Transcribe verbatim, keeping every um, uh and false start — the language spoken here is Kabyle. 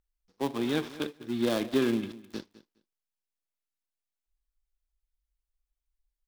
Buḍyaf d yiɛeggalen-is.